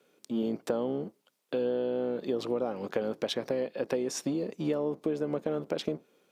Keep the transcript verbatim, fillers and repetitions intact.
E então uh, eles guardaram a cana de pesca até, até esse dia, e ela depois deu uma cana de pesca